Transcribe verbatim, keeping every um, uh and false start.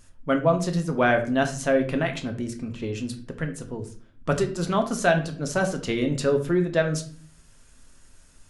when once it is aware of the necessary connection of these conclusions with the principles. But it does not assent of necessity until through the demonstration